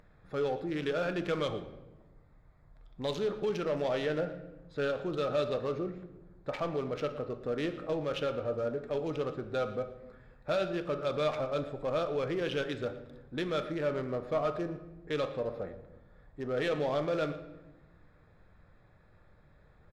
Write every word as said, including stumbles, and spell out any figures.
فيعطيه لأهله كما هو، نظير أجرة معينة سيأخذها هذا الرجل، تحمل مشقة الطريق أو ما شابه ذلك، أو أجرة الدابة. هذه قد أباح الفقهاء وهي جائزة لما فيها من منفعة إلى الطرفين. يبقى هي معاملة